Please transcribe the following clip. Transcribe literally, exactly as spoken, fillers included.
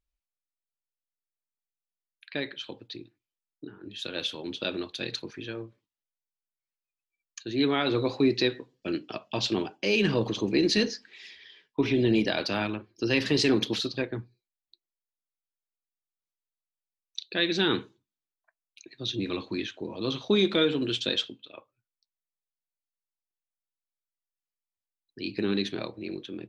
Kijk, schop het tien. Nou, nu is de rest rond. We hebben nog twee troefjes over. Dus hier maar, dat is ook een goede tip. Als er nog maar één hoge troef in zit, hoef je hem er niet uit te halen. Dat heeft geen zin om troef te trekken. Kijk eens aan. Dit was in ieder geval een goede score. Dat was een goede keuze om dus twee schoppen te houden. Hier kunnen we niks meer openen. Hier moeten we mee